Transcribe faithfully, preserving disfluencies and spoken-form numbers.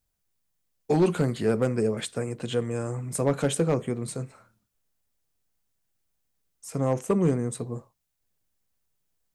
Olur kanki ya, ben de yavaştan yatacağım ya. Sabah kaçta kalkıyordun sen? Sen altıda mı uyanıyorsun sabah?